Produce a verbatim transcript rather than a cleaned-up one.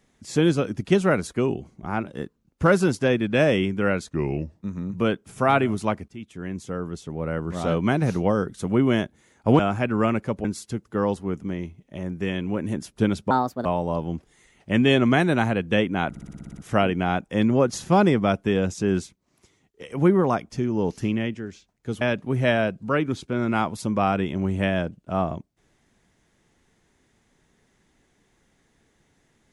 as soon as I, the kids were out of school, I, it, President's Day today, they're out of school, mm-hmm. but Friday was like a teacher in service or whatever. Right. So Amanda had to work. So we went. I went. I had to run a couple. And took the girls with me, and then went and hit some tennis balls with all of them. And then Amanda and I had a date night Friday night. And what's funny about this is we were like two little teenagers because we had we had Braden was spending the night with somebody, and we had. Um,